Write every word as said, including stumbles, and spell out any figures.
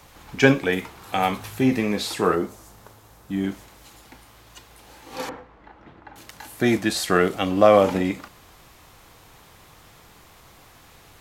gently um, feeding this through, you feed this through and lower the